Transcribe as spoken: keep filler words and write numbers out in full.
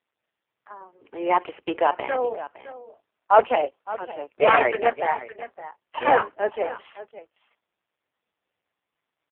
Um, you have to speak up. So, speak up so, okay, okay. okay. Yeah, I forget that. I forget that. Yeah. Okay. Yeah. Okay.